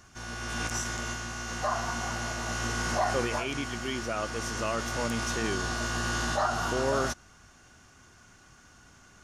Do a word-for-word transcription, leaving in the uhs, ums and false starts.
It'll be eighty degrees out. This is R twenty-two. Four